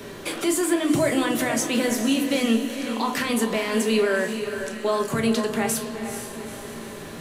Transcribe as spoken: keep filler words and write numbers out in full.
This is an important one for us because we've been all kinds of bands. We were, well, according to the press,